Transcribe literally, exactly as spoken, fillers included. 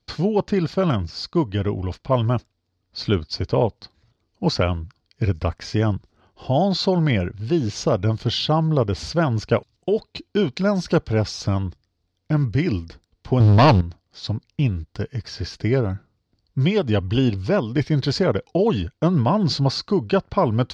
Två tillfällen skuggade Olof Palme. Slutcitat. Och sen är det dags igen. Hans Holmér visar den församlade svenska och utländska pressen en bild på en man som inte existerar. Media blir väldigt intresserade. Oj, en man som har skuggat Palme